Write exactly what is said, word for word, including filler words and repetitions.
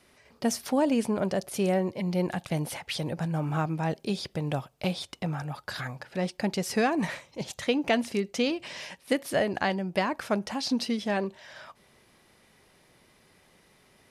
das Vorlesen und Erzählen in den Adventshäppchen übernommen haben, weil ich bin doch echt immer noch krank. Vielleicht könnt ihr es hören. Ich trinke ganz viel Tee, sitze in einem Berg von Taschentüchern.